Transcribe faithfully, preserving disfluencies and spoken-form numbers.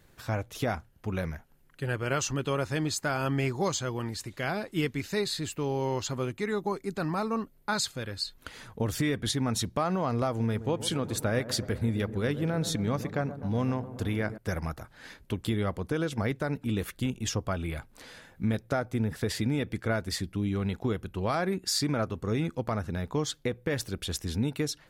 χαρτιά που λέμε. Και να περάσουμε τώρα, Θέμη, στα αμιγώς αγωνιστικά. Οι επιθέσεις το Σαββατοκύριακο ήταν μάλλον άσφαιρες. Ορθή επισήμανση πάνω, αν λάβουμε υπόψη ότι στα έξι παιχνίδια που έγιναν σημειώθηκαν μόνο τρία τέρματα. Το κύριο αποτέλεσμα ήταν η λευκή ισοπαλία. Μετά την χθεσινή επικράτηση του Ιωνικού επί του Άρη, σήμερα το πρωί ο Παναθηναϊκός επέστρεψε στις νίκες